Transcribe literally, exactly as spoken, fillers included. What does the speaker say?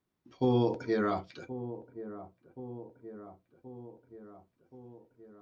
Poor hereafter. Poor hereafter. Poor hereafter. Poor hereafter. Poor hereafter.